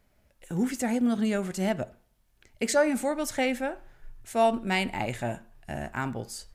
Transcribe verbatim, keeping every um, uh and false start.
hoef je het er helemaal nog niet over te hebben. Ik zal je een voorbeeld geven van mijn eigen uh, aanbod.